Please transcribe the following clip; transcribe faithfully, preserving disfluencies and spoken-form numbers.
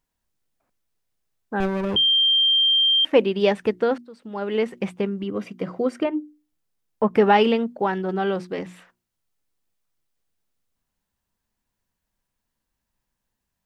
A ver, ¿preferirías que todos tus muebles estén vivos y te juzguen o que bailen cuando no los ves?